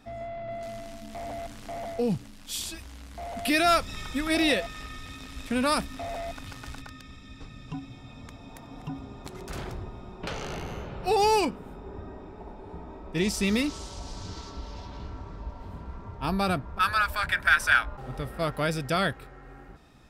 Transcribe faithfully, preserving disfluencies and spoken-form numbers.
Oh, shit. Get up, you idiot. Turn it off. Oh! Did he see me? I'm gonna, I'm gonna fucking pass out. What the fuck? Why is it dark?